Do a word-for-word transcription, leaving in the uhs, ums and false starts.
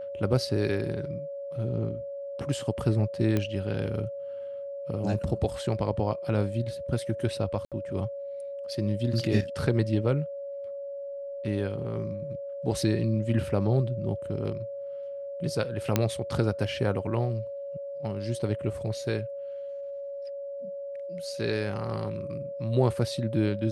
Là-bas, c'est euh, plus représenté, je dirais, euh, euh, en D'accord. proportion par rapport à, à la ville. C'est presque que ça partout, tu vois. C'est une ville qui Ok. est très médiévale. Et euh, bon, c'est une ville flamande, donc euh, les, A- les Flamands sont très attachés à leur langue. En- juste avec le français, c'est un- moins facile de, de